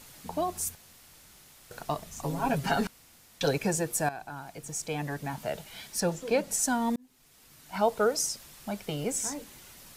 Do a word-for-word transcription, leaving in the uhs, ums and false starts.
quilts, a, a lot of them, actually, because it's a, uh, it's a standard method. So Absolutely. Get some helpers like these. Right.